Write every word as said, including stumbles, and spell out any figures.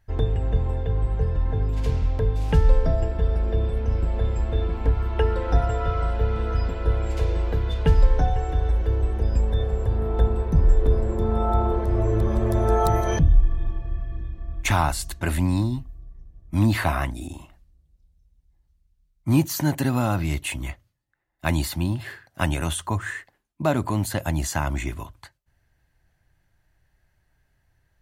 Část první. Míchání. Nic netrvá věčně. Ani smích, ani rozkoš, ba dokonce ani sám život.